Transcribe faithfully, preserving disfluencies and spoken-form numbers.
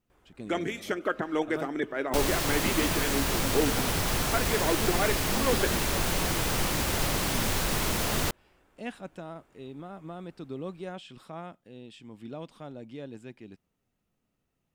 गंभीर संकट हम लोगों के सामने पैदा हो गया। मैं भी बेच रही हूँ हर के बावजूद हमारे स्कूलों से। איך אתה, מה, מה המתודולוגיה שלך שמובילה אותך להגיע לזה כאלה?